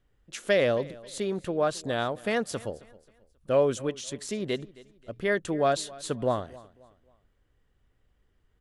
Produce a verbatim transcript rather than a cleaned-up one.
which failed seem to us now fanciful. Those which succeeded appear to us sublime.